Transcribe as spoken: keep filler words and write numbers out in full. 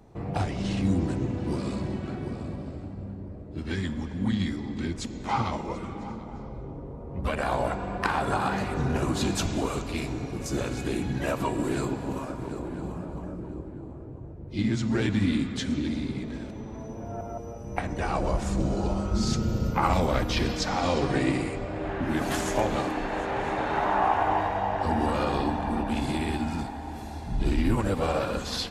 A human world. They would wield its power. But our ally knows its workings as they never will. He is ready to lead. And our force, our Chitauri, will follow. The world will be his. The universe